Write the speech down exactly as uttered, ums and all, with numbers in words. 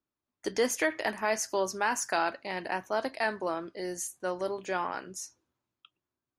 The district and high school's mascot and athletic emblem is the Little Johns.